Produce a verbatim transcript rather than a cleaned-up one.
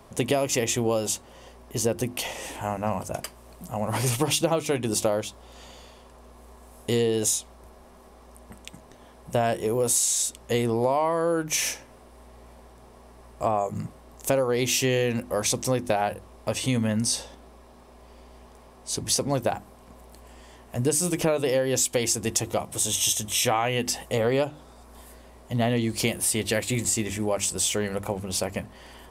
what the galaxy actually was is that the... I don't know what that... I want to write the brush now. I was trying to do the stars. Is that it was a large um, federation or something like that of humans. So it'd be something like that. And this is the kind of the area of space that they took up. This is just a giant area. And I know you can't see it. Actually, you can see it if you watch the stream. It'll come up in a second.